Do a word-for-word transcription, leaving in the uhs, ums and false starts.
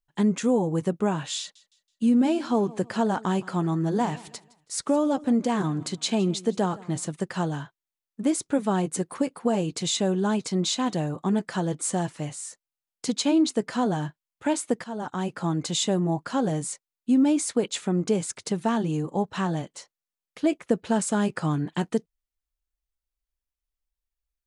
and draw with a brush. You may hold the color icon on the left, scroll up and down to change the darkness of the color. This provides a quick way to show light and shadow on a colored surface. To change the color, press the color icon to show more colors. You may switch from disk to value or palette. Click the plus icon at the